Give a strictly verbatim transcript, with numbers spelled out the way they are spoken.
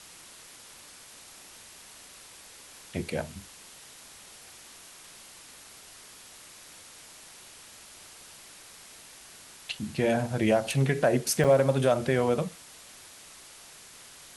ठीक है। ठीक है, रिएक्शन के टाइप्स के बारे में तो जानते ही होगे तो।